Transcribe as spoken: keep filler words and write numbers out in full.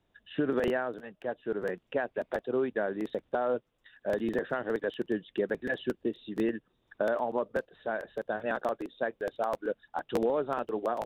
surveillance vingt-quatre sur vingt-quatre, la patrouille dans les secteurs, euh, les échanges avec la Sûreté du Québec, la Sûreté civile. Euh, on va mettre ça, cette année encore des sacs de sable à trois endroits.